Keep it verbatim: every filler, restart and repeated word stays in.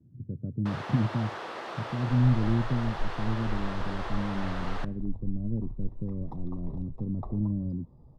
c'è stata un'attività quasi involuta a causa della, della pandemia del covid diciannove rispetto alla, alla formazione